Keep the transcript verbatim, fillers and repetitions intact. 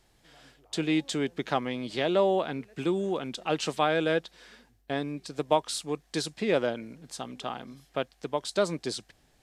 to lead to it becoming yellow and blue and ultraviolet, and the box would disappear then at some time. But the box doesn't disappear.